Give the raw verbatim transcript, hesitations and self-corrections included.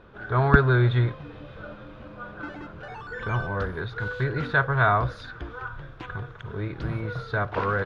Don't worry, Luigi. Don't worry, there's a completely separate house. Completely separate.